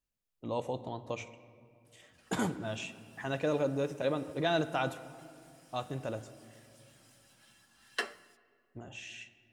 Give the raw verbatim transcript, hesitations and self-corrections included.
اللي هو فوق ال تمنتاشر. ماشي، احنا كده لغايه دلوقتي تقريبا رجعنا للتعادل. اه اتنين تلاتة. ماشي.